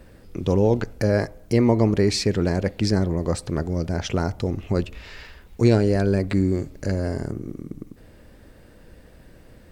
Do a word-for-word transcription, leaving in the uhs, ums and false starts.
dolog. Én magam részéről erre kizárólag azt a megoldást látom, hogy olyan jellegű